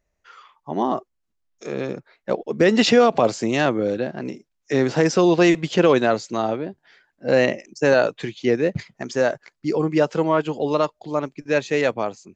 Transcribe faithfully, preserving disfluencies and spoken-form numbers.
Ama e, ya, bence şey yaparsın ya böyle. Hani e, sayısal odayı bir kere oynarsın abi. E, mesela Türkiye'de. Hem mesela bir, onu bir yatırım aracı olarak kullanıp gider şey yaparsın.